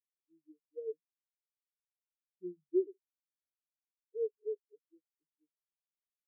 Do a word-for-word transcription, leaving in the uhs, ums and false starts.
easiest way to do it. It, it, it, just, it just